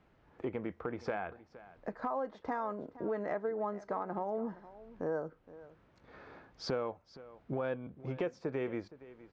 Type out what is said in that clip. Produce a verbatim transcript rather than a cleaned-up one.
it can be pretty sad. A college town when everyone's gone home. Ugh. So when he gets to Davy's